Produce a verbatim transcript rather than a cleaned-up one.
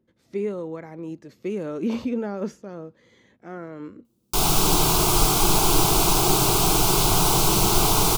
feel what I need to feel, you know? So, um,